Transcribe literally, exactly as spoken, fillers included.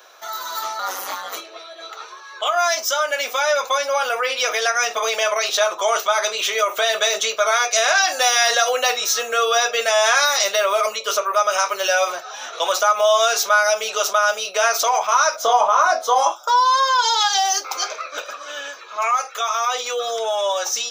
Alright, so ninety-five point one La Radio, kailangan pa po i-memorize, of course, mga kabisyo, your friend Benji Parak, and uh, Launa nineteen na, and then welcome dito sa programang Hapon na Love. Kumusta mo, mga amigos, mga amigas? So hot, so hot, so hot! Hot kaayo! See